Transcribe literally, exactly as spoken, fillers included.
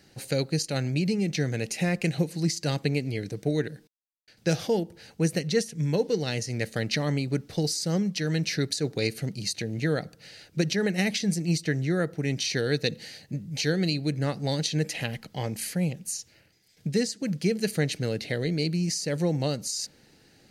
focused on meeting a German attack and hopefully stopping it near the border. The hope was that just mobilizing the French army would pull some German troops away from Eastern Europe, but German actions in Eastern Europe would ensure that Germany would not launch an attack on France. This would give the French military maybe several months